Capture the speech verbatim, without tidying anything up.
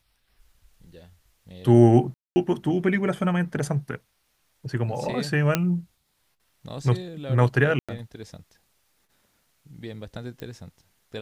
Ya, mira. Tu, tu, tu película suena más interesante. Así como, oh, Sí, sí, igual no, me, sí, gust- la me verdad es gustaría que es bien verla. interesante. Bien, bastante interesante. Te